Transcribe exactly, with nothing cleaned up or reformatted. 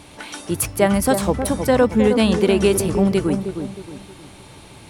이 직장에서 접촉자로 분류된 이들에게 제공되고 있다.